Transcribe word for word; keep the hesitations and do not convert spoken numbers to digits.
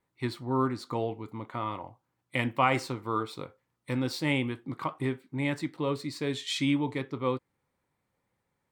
his word is gold with McConnell, and vice versa. And the same, if, if Nancy Pelosi says she will get the vote,